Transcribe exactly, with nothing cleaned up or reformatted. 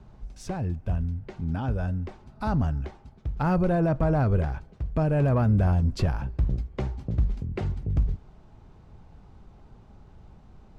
Saltan, nadan, aman. Abra la palabra para la banda ancha.